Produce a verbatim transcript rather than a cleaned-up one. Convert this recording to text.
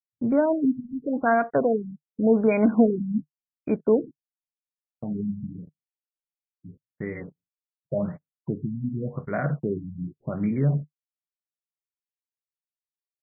Yo muy cansada, pero muy bien. ¿Y tú? También, este, con que tienes que hablar de mi familia.